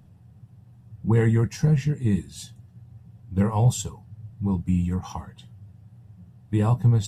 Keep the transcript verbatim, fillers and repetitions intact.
Where your treasure is, there also will be your heart. The Alchemist